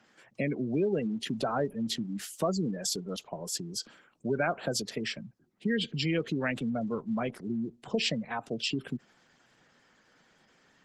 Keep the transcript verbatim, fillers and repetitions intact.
and willing to dive into the fuzziness of those policies without hesitation. Here's G O P ranking member Mike Lee pushing Apple chief